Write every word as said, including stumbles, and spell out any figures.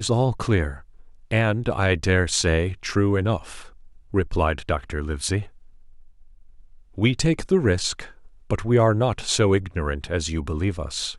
"It's all clear, and I dare say true enough," replied Doctor Livesey. "We take the risk, but we are not so ignorant as you believe us.